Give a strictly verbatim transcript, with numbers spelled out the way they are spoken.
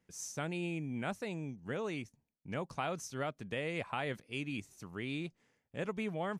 sunny, nothing really, no clouds throughout the day, high of eighty-three. It'll be warm